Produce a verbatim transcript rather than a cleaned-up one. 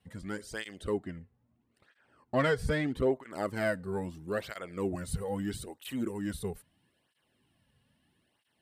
Because in that same token, on that same token, I've had girls rush out of nowhere and say, oh, you're so cute. Oh, you're so